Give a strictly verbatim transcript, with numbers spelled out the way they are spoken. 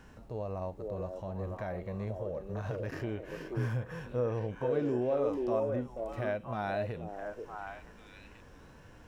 ตัวเรากับตัวละครยังไกลกันนี่โหดมากเลยคือเออผมก็ไม่รู้ว่าแบบตอนที่แคสมาเห็น